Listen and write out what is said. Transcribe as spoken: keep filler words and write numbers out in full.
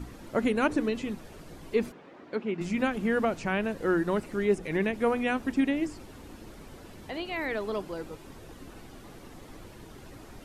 Okay, not to mention, if... Okay, did you not hear about China or North Korea's internet going down for two days? I think I heard a little blurb of